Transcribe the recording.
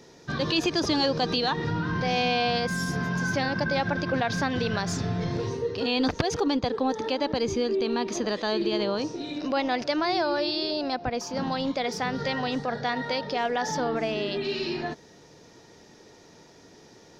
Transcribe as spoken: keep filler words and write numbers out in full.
¿De qué institución educativa? De institución educativa particular San Dimas. Eh, ¿Nos puedes comentar cómo te, qué te ha parecido el tema que se ha tratado el día de hoy? Bueno, el tema de hoy me ha parecido muy interesante, muy importante, que habla sobre